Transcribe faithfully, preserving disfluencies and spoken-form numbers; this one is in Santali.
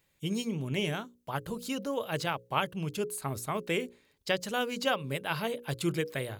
ᱤᱧᱤᱧ ᱢᱚᱱᱮᱭᱟ ᱯᱟᱴᱷᱚᱠᱤᱭᱟᱹ ᱫᱚ ᱟᱡᱟᱜ ᱯᱟᱴᱷ ᱢᱩᱪᱟᱹᱫ ᱥᱟᱶ ᱥᱟᱶᱛᱮ ᱪᱟᱪᱞᱟᱣᱤᱡᱟᱜ ᱢᱮᱫᱦᱟᱭ ᱟᱹᱪᱩᱨ ᱞᱮᱫ ᱛᱟᱭᱟ ᱾